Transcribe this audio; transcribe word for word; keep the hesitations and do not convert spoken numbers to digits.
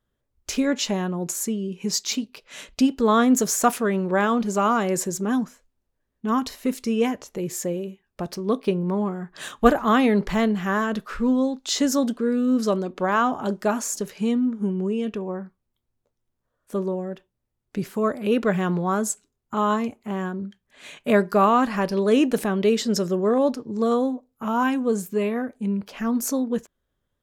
Tear-channeled see his cheek, deep lines of suffering round his eyes, his mouth. Not fifty yet, they say, but looking more. What iron pen had cruel, chiseled grooves on the brow august of him whom we adore? The Lord, before Abraham was, I am. Ere God had laid the foundations of the world, lo, I was there in council with